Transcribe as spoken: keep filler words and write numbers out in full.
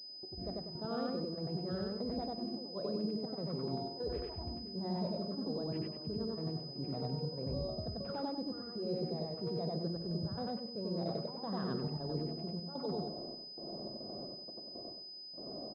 September in ninety-nine and seventy-four in two thousand. So it's uh, hit the number one in nineteen seventy-three. But twenty-five years ago, he said the most embarrassing thing that had ever happened to her was kissing Bubbles.